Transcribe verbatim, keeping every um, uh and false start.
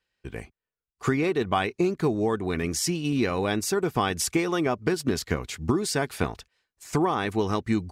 today. Created by Inc award-winning C E O and certified scaling-up business coach Bruce Eckfeldt, Thrive will help you